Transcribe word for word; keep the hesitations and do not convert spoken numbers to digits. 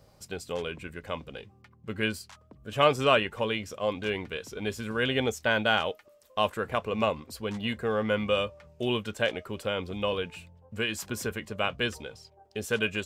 business knowledge of your company, because the chances are your colleagues aren't doing this, and this is really going to stand out after a couple of months when you can remember all of the technical terms and knowledge that is specific to that business, instead of just